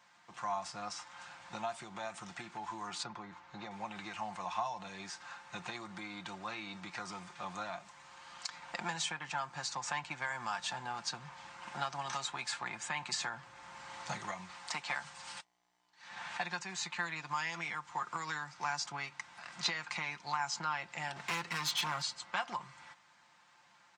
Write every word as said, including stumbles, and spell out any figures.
the process, then I feel bad for the people who are simply, again, wanting to get home for the holidays, that they would be delayed because of, of that. Administrator John Pistole, thank you very much. I know it's a, another one of those weeks for you. Thank you, sir. Thank you, Robin. Take care. Had to go through security at the Miami airport earlier last week, J F K last night, and it is just bedlam.